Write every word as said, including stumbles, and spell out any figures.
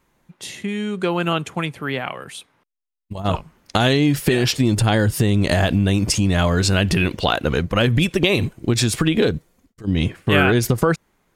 twenty-two, going on twenty-three hours. Wow. So, I finished yeah. the entire thing at nineteen hours, and I didn't platinum it, but I beat the game, which is pretty good for me. For yeah. It's the first